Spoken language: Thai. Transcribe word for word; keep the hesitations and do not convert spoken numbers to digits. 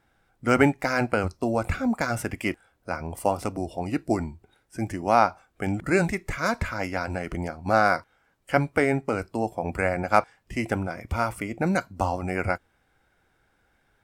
โดยเป็นการเปิดตัวท่ามกลางเศรษฐกิจหลังฟองสบู่ของญี่ปุ่นซึ่งถือว่าเป็นเรื่องที่ท้าทายยาไนเป็นอย่างมากแคมเปญเปิดตัวของแบรนด์นะครับที่จำหน่ายผ้าฟรีซน้ำหนักเบาในราคา